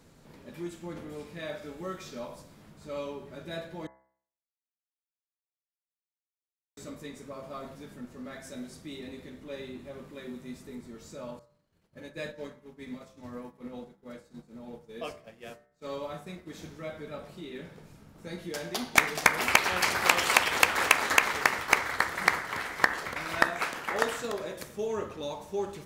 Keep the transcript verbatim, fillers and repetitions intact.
at which point we will have the workshops. So at that point, some things about how it's different from Max M S P, and you can play, have a play with these things yourself. And at that point, it will be much more open, all the questions and all of this. Okay, yeah. So I think we should wrap it up here. Thank you, Andy. Uh, also at four o'clock, four to